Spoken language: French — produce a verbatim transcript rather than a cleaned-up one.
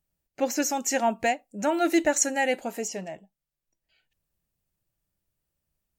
pour se sentir en paix dans nos vies personnelles et professionnelles.